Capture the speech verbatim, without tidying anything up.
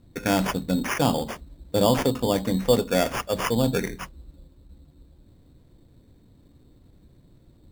photographs of themselves, but also collecting photographs of celebrities.